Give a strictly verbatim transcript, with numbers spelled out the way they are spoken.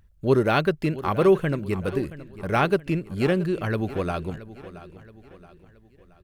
ஒரு ராகத்தின் அவரோஹணம் என்பது ராகத்தின் இறங்கு அளவுகோலாகும்.